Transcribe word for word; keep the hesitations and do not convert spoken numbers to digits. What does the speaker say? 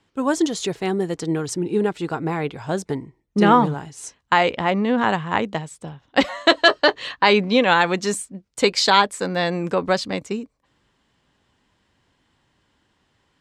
But it wasn't just your family that didn't notice. I mean, even after you got married, your husband didn't no. realize. I, I knew how to hide that stuff. I, you know, I would just take shots and then go brush my teeth.